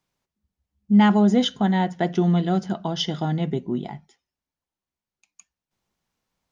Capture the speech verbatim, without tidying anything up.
نوازش کند و جملات عاشقانه بگوید.